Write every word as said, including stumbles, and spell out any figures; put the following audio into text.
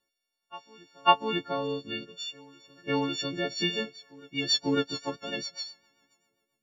Ha publicado dos libros: Revolución de Accidentes y Oscuras tus fortalezas.